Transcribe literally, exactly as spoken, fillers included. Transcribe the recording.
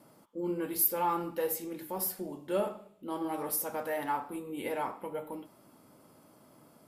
un ristorante simile fast food, non una grossa catena, quindi era proprio a conto